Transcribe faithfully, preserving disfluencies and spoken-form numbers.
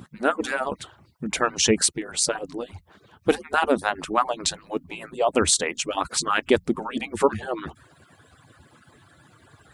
No doubt, returned Shakespeare sadly. But in that event, Wellington would be in the other stage box, and I'd get the greeting from him.